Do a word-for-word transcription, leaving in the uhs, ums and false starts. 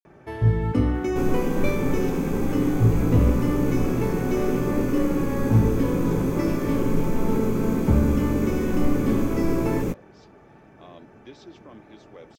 This is from his website.